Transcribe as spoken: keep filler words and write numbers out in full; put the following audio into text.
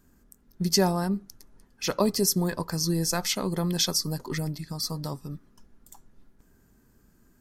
Widziałem, że ojciec mój okazuje zawsze ogromny szacunek urzędnikom sądowym.